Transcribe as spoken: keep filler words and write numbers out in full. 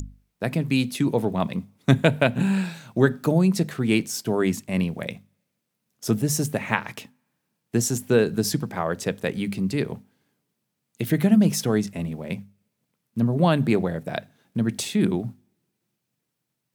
That can be too overwhelming. We're going to create stories anyway. So this is the hack. This is the, the superpower tip that you can do. If you're going to make stories anyway, number one, be aware of that. Number two,